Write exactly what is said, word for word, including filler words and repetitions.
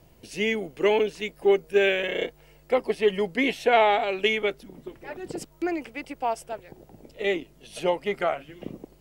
Zi u bronzi kod, kako se, Ljubiša Livac. Kada će spomenik biti postavljen? Ej, Zoki kaži mi.